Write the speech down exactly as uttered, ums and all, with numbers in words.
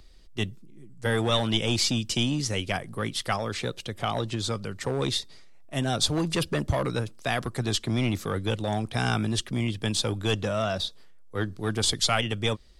did very well in the A C Ts. They got great scholarships to colleges of their choice. And uh, so we've just been part of the fabric of this community for a good long time, and this community's been so good to us. We're we're just excited to be able